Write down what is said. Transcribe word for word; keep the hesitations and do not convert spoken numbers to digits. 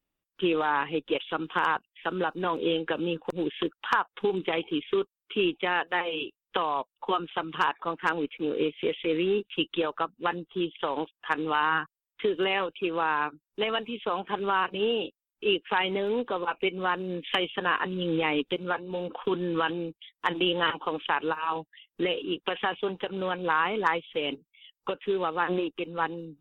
ที่ว่าให้เกียรติสัมภาษณ์สำหรับน้องเองก็มีความรู้สึกภาคภูมิใจที่สุดที่จะได้ตอบความสัมภาษณ์ของทางวิทยุเอเชียเสรีที่เกี่ยวกับวันที่สองธันวาถึกแล้วที่ว่าในวันที่สองธันวานี้อีกฝ่ายหนึ่งก็ว่าเป็นวันไสยชนะอันยิ่งใหญ่เป็นวันมงคลวันอันดีงามของชาติลาวและอีกประชาชนจำนวนหลายหลายแสนก็ถือว่าวันนี้เป็นวัน